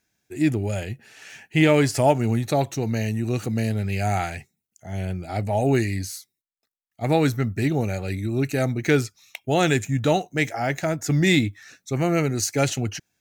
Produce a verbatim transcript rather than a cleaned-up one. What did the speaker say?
either way, he always taught me when you talk to a man, you look a man in the eye. And I've always, I've always been big on that. Like you look at him because one, if you don't make eye contact to me, so if I'm having a discussion with you,